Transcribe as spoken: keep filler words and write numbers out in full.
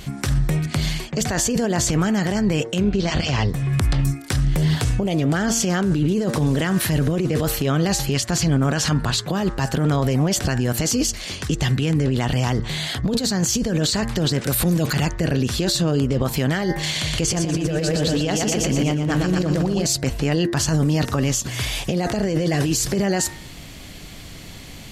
Esta ha sido la Semana Grande en Vila-real. Un año más se han vivido con gran fervor y devoción las fiestas en honor a San Pascual, patrono de nuestra diócesis y también de Vila-real. Muchos han sido los actos de profundo carácter religioso y devocional que se han vivido estos días y que tenían un momento muy especial el pasado miércoles. En la tarde de la víspera, las